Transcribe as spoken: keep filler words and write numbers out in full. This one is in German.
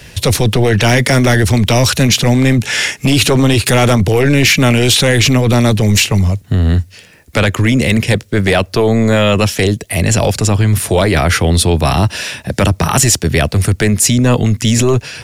der Photovoltaikanlage vom Dach den Strom nimmt, nicht ob man nicht gerade einen polnischen, einen österreichischen oder einen Atomstrom hat. Mhm. Bei der Green N C A P-Bewertung, äh, da fällt eines auf, das auch im Vorjahr schon so war. Bei der Basisbewertung für Benziner und Diesel,